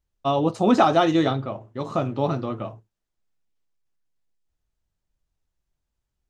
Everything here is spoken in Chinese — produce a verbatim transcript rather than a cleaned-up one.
呃，我从小家里就养狗，有很多很多狗。